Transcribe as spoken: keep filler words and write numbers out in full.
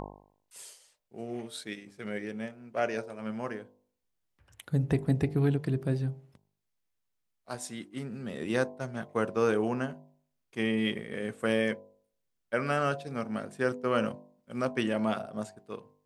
Uh, sí, se me vienen varias a la memoria. Cuente, cuente qué fue lo que le pasó. Así inmediata me acuerdo de una que eh, fue, era una noche normal, ¿cierto? Bueno, era una pijamada más que todo.